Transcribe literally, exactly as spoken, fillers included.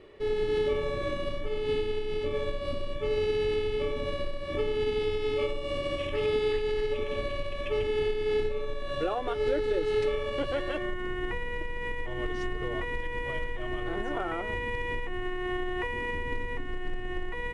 Blau macht glücklich. Aber das Schule war.